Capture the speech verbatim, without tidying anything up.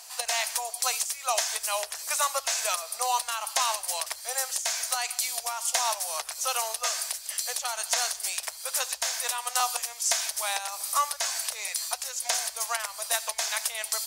that go play CeeLo, you know, cause I'm the leader, no I'm not a follower, and M Cs like you I swallow her, so don't look and try to judge me, because you think that I'm another M C. Well, I'm a new kid, I just moved around, but that don't mean I can't rip